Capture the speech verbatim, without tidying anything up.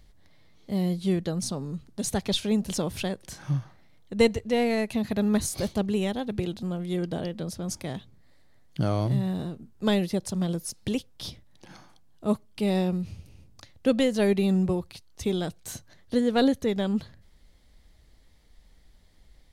eh, juden som det stackars förintelseoffret. Ja. Det, det är kanske den mest etablerade bilden av judar i den svenska ja. eh, majoritetssamhällets blick. Och eh, då bidrar ju din bok till att riva lite i den